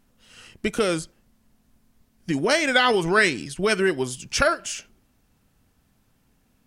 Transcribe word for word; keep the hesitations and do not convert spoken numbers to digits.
Because the way that I was raised, whether it was church,